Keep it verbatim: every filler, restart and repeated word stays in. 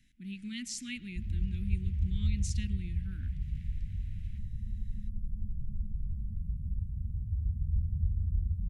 but he glanced slightly at them, though he looked long and steadily at her.